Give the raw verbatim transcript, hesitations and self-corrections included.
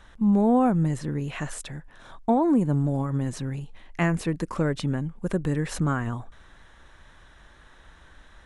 "More misery, Hester, only the more misery," answered the clergyman with a bitter smile.